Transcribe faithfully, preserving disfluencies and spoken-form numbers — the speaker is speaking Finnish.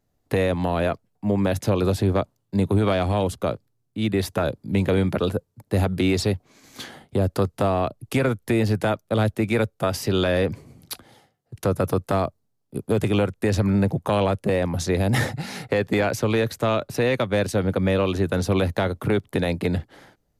teemaa ja mun mielestä se oli tosi hyvä, niin kuin hyvä ja hauska idistä, minkä ympärillä tehdä biisi. Ja tota, kirjoitettiin sitä, lähdettiin kirjoittaa silleen, tota, tota, jotenkin löydettiin semmoinen niin kuin kalateema siihen heti. Ja se oli ekstra, se eka versio, mikä meillä oli siitä, niin se oli ehkä aika kryptinenkin